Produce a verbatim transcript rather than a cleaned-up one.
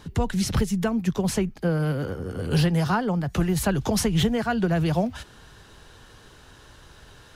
À l'époque, vice-présidente du conseil euh, général, on appelait ça le conseil général de l'Aveyron.